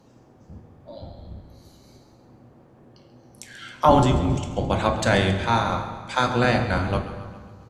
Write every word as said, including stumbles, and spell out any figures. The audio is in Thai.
เอาจริงผมผมประทับใจภาคภาคแรกนะแล้ว